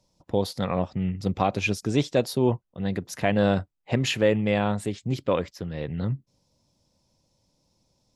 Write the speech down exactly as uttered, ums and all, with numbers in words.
posten dann auch noch ein sympathisches Gesicht dazu und dann gibt es keine Hemmschwellen mehr, sich nicht bei euch zu melden, ne?